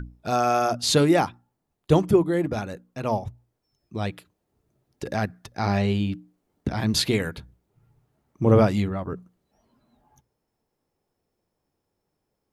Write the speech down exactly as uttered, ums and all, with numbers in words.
Uh, so yeah, don't feel great about it at all. Like, I, I, I'm scared. What about you, Robert?